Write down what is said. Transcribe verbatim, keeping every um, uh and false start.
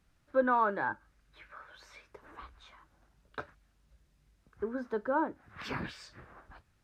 banana. You will see the future. It was the gun. Yes.